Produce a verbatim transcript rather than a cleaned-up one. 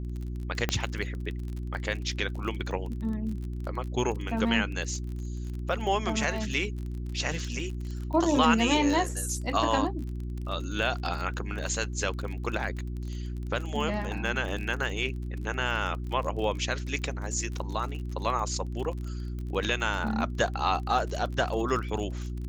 ما كانش حد بيحبني، ما كانش كده، كلهم بيكرهوني، امم فاهمة؟ كره من جميع تمام الناس. فالمهم مش عارف تمام ليه مش عارف ليه كره من طلعني جميع آه، الناس ناس انت اه كمان. آه، لا انا كان من الاساتذه وكان من كل حاجه. فالمهم ان يا انا ان انا ايه ان انا في مره، هو مش عارف ليه كان عايز يطلعني طلعني على السبوره، ولا انا امم ابدا أ- أ- ابدا اقول الحروف.